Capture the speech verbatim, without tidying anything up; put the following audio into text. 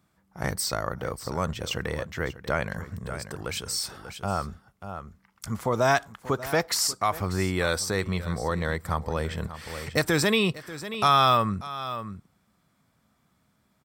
I had sourdough for lunch yesterday at Drake Diner. It was delicious. Um, um, before that, Quick Fix off of the uh, Save Me From Ordinary compilation. If there's any um,